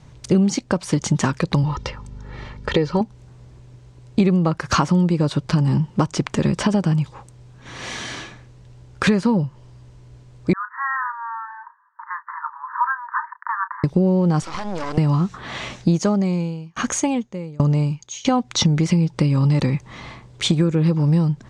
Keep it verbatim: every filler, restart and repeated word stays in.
음식값을 진짜 아꼈던 것 같아요. 그래서 이른바 그 가성비가 좋다는 맛집들을 찾아다니고. 그래서 요즘 되고 나서 한 연애와 이전에 학생일 때 연애, 취업 준비생일 때 연애를 비교를 해보면